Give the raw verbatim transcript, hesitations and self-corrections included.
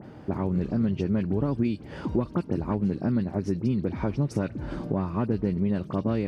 العون الأمن جمال بوراوي وقتل عون الأمن عز الدين بالحاج نصر وعدد من القضايا